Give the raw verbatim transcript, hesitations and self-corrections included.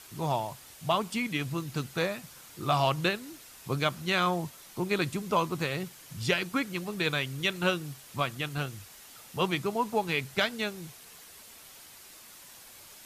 của họ, báo chí địa phương thực tế là họ đến và gặp nhau, có nghĩa là chúng tôi có thể giải quyết những vấn đề này nhanh hơn và nhanh hơn. Bởi vì có mối quan hệ cá nhân